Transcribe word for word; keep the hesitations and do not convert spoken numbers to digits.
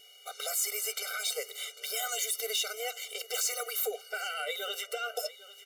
Placer les éclairages L E D, bien ajuster les charnières et percer là où il faut. Ah, et le résultat ?